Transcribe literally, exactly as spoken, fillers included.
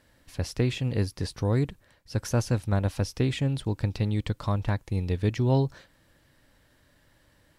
Manifestation is destroyed. Successive manifestations will continue to contact the individual.